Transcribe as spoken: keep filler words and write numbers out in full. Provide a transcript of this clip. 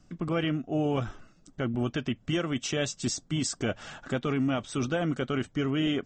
Поговорим о как бы вот этой первой части списка, который мы обсуждаем и который впервые